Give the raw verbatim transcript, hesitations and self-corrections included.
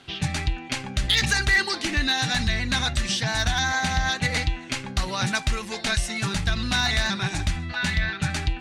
Itzande mugine na gane na gatusharade awana provocation tamayama